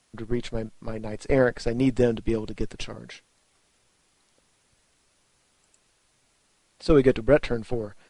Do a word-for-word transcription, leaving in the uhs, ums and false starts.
to reach my, my knights errant, because I need them to be able to get the charge. So we get to Brett turn four.